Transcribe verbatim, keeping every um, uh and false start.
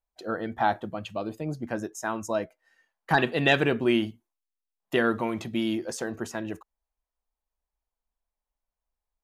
or impact a bunch of other things, because it sounds like kind of inevitably there are going to be a certain percentage of